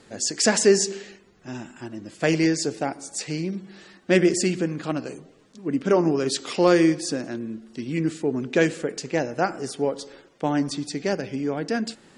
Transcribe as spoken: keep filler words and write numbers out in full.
uh, successes uh, and in the failures of that team. Maybe it's even kind of the, when you put on all those clothes and the uniform and go for it together, that is what binds you together, who you identify.